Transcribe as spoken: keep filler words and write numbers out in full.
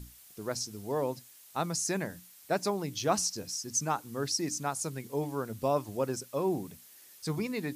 the rest of the world. I'm a sinner. That's only justice. It's not mercy. It's not something over and above what is owed. So we need to